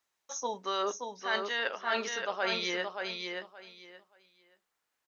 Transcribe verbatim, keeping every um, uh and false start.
Nasıldı? Nasıldı? Sence hangisi daha iyi? Daha iyi?